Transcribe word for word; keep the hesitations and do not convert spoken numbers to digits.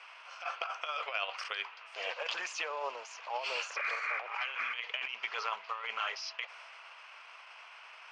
Well, three, four. At least you're honest. Honest. I didn't make any because I'm very nice.